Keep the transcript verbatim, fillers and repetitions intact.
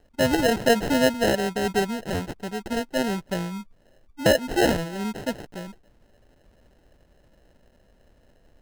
Then it said to the daddy they didn't ask, but it had anything. That dad insisted.